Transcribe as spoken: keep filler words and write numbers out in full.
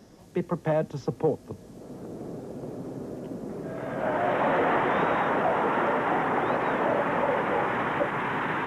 Be prepared to support them.